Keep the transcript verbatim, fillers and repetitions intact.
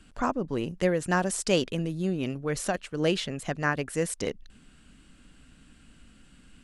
Probably there is not a state in the Union where such relations have not existed.